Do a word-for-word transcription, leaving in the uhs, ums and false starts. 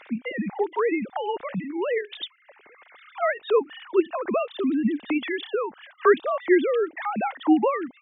and incorporating all of our new layers. Alright, so let's talk about some of the new features. So first off, here's our contact toolbar.